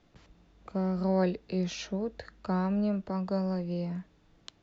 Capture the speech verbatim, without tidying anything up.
король и шут камнем по голове